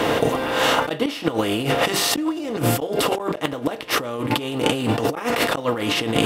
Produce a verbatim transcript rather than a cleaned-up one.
Additionally, Hisuian Voltorb and Electrode gain a black coloration